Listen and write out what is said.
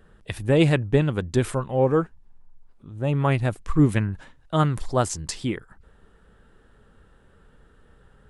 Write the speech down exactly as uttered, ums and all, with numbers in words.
If they had been of a different order, they might have proven unpleasant here.